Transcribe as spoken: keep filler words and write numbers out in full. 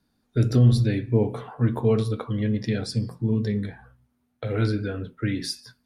The Domesday Book records the community as including a resident priest.